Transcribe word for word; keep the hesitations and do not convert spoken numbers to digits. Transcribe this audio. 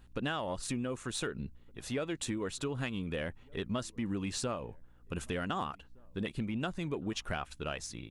But now I'll soon know for certain. If the other two are still hanging there, it must be really so. But if they are not, then it can be nothing but witchcraft that I see.